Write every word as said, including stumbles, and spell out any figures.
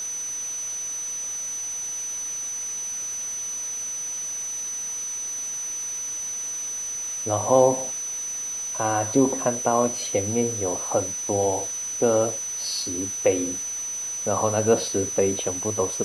然后他就看到前面有很多个石碑，然后那个石碑全部都是